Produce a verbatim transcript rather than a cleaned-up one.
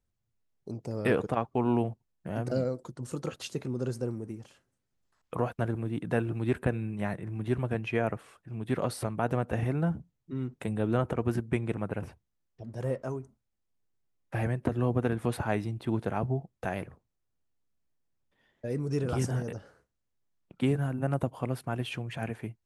انت كنت اقطع كله، انت فاهم. كنت المفروض تروح تشتكي المدرس ده للمدير. رحنا للمدير ده، المدير كان يعني المدير ما كانش يعرف، المدير اصلا بعد ما تأهلنا امم. كان جاب لنا ترابيزة بينج المدرسة. طب ده رايق قوي. فاهم انت، اللي هو بدل الفسحة عايزين تيجوا تلعبوا تعالوا. ايه المدير جينا العسلية ده؟ جينا قال لنا طب خلاص معلش ومش عارف ايه.